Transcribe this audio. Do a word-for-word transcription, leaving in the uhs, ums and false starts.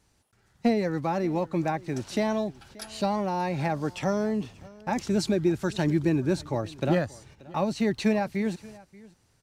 Hey everybody, welcome back to the channel. Sean and I have returned. Actually, this may be the first time you've been to this course, but yes. I, I was here two and a half years